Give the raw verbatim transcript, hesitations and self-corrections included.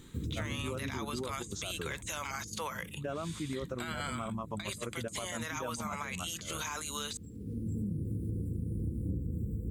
dream that I was going to speak or tell my story. Dalam video terlihat emak-emak pemotor kedapatan tidak memakai masker.